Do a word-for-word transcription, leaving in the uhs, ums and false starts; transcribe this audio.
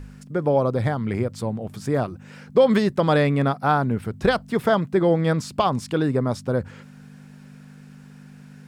bevarade hemlighet som officiell. De vita marängerna är nu för trettiofemte gången spanska ligamästare.